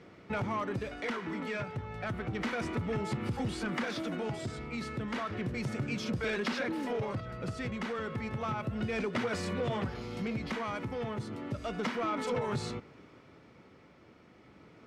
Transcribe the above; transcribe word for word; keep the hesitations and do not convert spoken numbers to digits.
In the heart of the area, African festivals, fruits and vegetables. Eastern market beats to eat, you better check for. A city where it be live from there to West Swarm. Many drive foreigns, the others drive tourists.